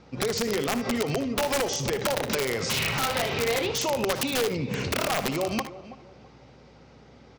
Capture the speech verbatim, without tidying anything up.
Es en el amplio mundo de los deportes. Okay, you ready? Solo aquí en Radio